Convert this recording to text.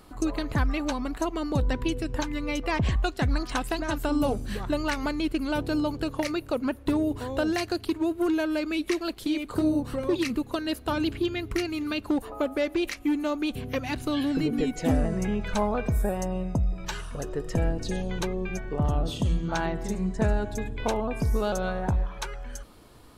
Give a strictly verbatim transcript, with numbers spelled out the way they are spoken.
คุยคำถามในหัวมันเข้ามาหมดแต่พี่จะทำยังไงได้นอกจากนั่งเฉาสร้างความตลกหลังๆมันนี่ถึงเราจะลงเธอคงไม่กดมาดูตอนแรกก็คิดว่าวุ่นแล้วเลยไม่ยุ่งและคีปคูลผู้หญิงทุกคนในสตอรี่พี่แม่งเพื่อนอินไม่คูล but baby you know me I'm absolutely need you เธอนี่โคตรเฟย์ว่าแต่เธอจะรู้หรือเปล่าฉันหมายถึงเธอทุกโพสเลย